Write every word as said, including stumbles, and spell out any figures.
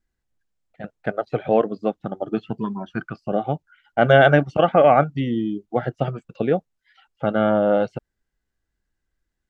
كان كان نفس الحوار بالظبط، انا ما رضيتش اطلع مع شركه الصراحه. انا انا بصراحه عندي واحد صاحبي في ايطاليا، فانا